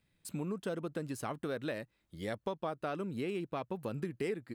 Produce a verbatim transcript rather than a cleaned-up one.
முன்னூற்று அறுபத்து அஞ்சு சாஃப்ட்வேர்ல எப்ப பார்த்தாலும் ஏஐ பாப்அப் வந்துகிட்டே இருக்கு.